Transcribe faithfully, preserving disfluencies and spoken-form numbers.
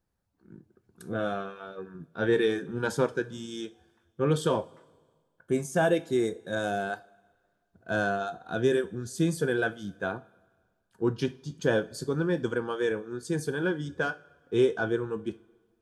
Uhm, avere una sorta di non lo so, pensare che, ehm, ehm, avere un senso nella vita, oggetti cioè secondo me dovremmo avere un senso nella vita e avere un obiet